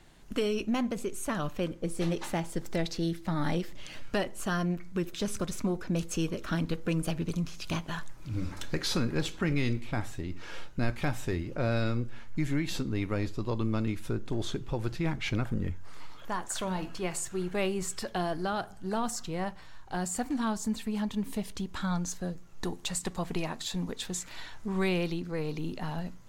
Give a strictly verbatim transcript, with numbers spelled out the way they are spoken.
The members itself is in excess of thirty-five, but um, we've just got a small committee that kind of brings everybody together. Mm. Excellent. Let's bring in Kathy. Now, Kathy, um, you've recently raised a lot of money for Dorset Poverty Action, haven't you? That's right, yes. We raised uh, la- last year uh, seven thousand three hundred fifty pounds for Dorchester Poverty Action, which was really, really uh,